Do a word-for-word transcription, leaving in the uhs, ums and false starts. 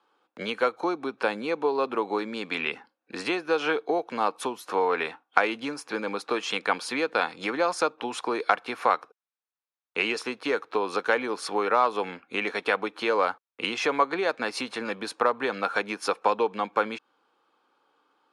Никакой бы то ни было другой мебели. Здесь даже окна отсутствовали, а единственным источником света являлся тусклый артефакт. И если те, кто закалил свой разум или хотя бы тело, еще могли относительно без проблем находиться в подобном помещении,